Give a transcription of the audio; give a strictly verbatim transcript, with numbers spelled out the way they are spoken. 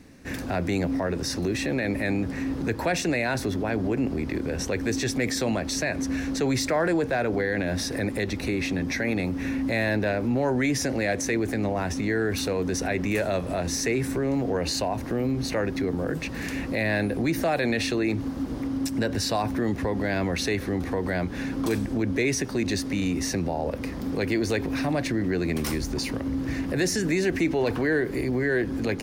uh, being a part of the solution. And, and the question they asked was, why wouldn't we do this? Like, this just makes so much sense. So we started with that awareness and education and training. And uh, more recently, I'd say within the last year or so, this idea of a safe room or a soft room started to emerge. And we thought initially that the soft room program or safe room program would, would basically just be symbolic. Like, it was like, how much are we really going to use this room? And this is these are people like we're we're like